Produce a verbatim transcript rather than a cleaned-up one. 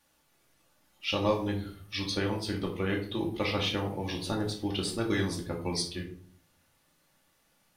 Szanownych wrzucających do projektu uprasza się o wrzucanie współczesnego języka polskiego.